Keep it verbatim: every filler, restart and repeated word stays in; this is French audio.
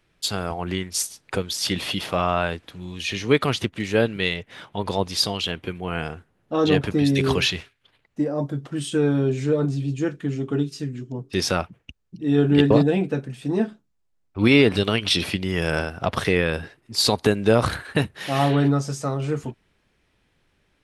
euh, en ligne, s- comme style FIFA et tout. J'ai joué quand j'étais plus jeune, mais en grandissant, j'ai un peu moins, Ah, j'ai un donc peu plus t'es, décroché. t'es un peu plus euh, jeu individuel que jeu collectif, du coup. C'est ça. Et euh, le Et toi? Elden Ring, t'as pu le finir? Oui, Elden Ring, j'ai fini euh, après euh, une centaine d'heures. Ah ouais, non, ça c'est un jeu, faut